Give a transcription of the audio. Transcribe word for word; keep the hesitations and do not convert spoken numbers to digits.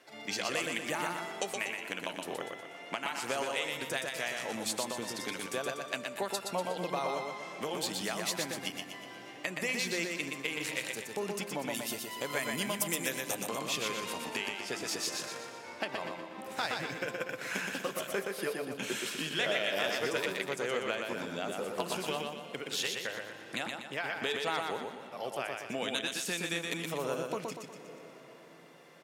die ze alleen met ja of nee kunnen beantwoorden. Waarna ze wel even de tijd krijgen om hun standpunten te kunnen vertellen en kort mogen onderbouwen waarom ze jouw stem verdienen. En deze week in het enige echte politieke momentje hebben wij niemand minder dan Bram Schreuder van D zesenzestig. Hey Bram. Hi. Lekker. Ik word er heel erg blij van inderdaad. Alles goed Bram? Zeker. Ja? Ja? Ben je er klaar voor? Altijd. Mooi. Nou, dit is in ieder geval de politiek.